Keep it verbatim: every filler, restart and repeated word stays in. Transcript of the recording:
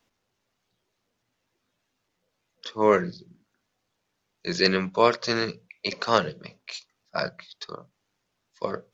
Tourism is an important economic factor for